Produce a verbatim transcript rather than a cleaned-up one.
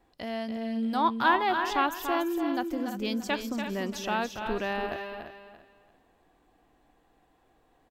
No, ale czasem na tych zdjęciach są wnętrza, które